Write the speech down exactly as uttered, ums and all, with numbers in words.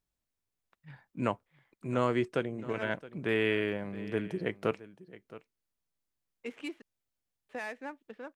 No, no he visto ninguna de, del director. Es que, o sea, es una, es una